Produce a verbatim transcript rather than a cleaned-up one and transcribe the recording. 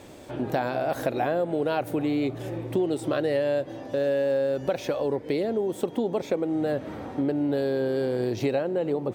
نتاع اخر العام، ونعرفوا لي تونس معناها برشا اوروبيين وسورتو برشا من من جيراننا اللي هم